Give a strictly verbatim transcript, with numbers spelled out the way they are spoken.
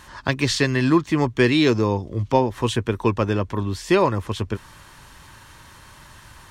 anche se nell'ultimo periodo, un po' forse per colpa della produzione, forse per